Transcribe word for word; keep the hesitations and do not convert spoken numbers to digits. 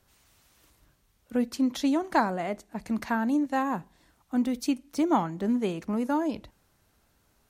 Rwyt ti'n trio'n galed ac yn canu'n dda, ond dwyt ti dim ond yn ddeg mlwydd oed.